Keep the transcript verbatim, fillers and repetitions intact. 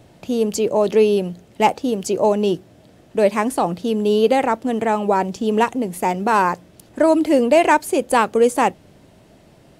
ทีม Geodream และทีม Geonic โดยทั้งสองทีมนี้ได้รับเงินรางวัลทีมละ หนึ่งแสน บาทรวมถึงได้รับสิทธิ์จากบริษัท